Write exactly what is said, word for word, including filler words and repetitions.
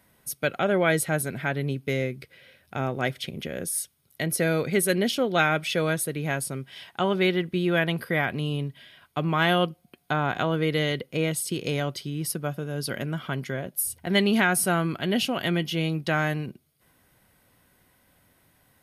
but otherwise hasn't had any big uh, life changes. And so his initial labs show us that he has some elevated B U N and creatinine, a mild uh, elevated A S T, A L T, so both of those are in the hundreds. And then he has some initial imaging done